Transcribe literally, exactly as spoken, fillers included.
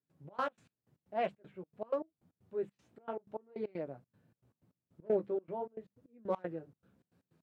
Mas este chupão, pois, estraram para a era. Voltam os homens e malham.